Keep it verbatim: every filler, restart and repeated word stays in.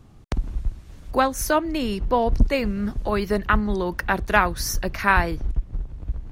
Gwelsom ni bob dim oedd yn amlwg ar draws y cae.